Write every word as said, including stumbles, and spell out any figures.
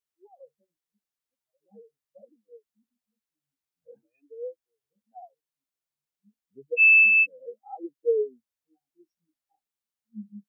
I would say